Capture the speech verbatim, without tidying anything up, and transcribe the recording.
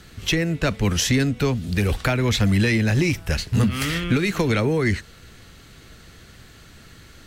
ochenta por ciento de los cargos a Milei en las listas, ¿no? Mm. Lo dijo Grabois